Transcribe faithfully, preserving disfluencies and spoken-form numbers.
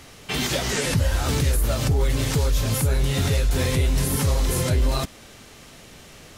Я время, а мне с тобой не хочется ни лета и ни солнца.